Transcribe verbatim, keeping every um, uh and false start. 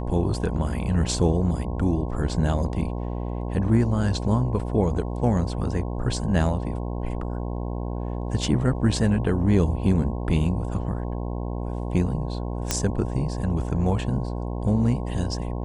supposed that my inner soul, my dual personality, had realized long before that Florence was a personality of paper, that she represented a real human being with a heart, with feelings, with sympathies, and with emotions only as a